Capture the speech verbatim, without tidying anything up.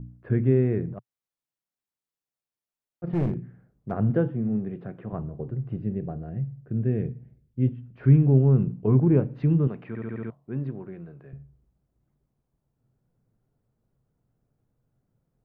되게 사실 남자 주인공들이 잘 기억 안 나거든 디즈니 만화에. 근데 이 주- 주인공은 얼굴이 지금도 나 기억 왠지 모르겠는데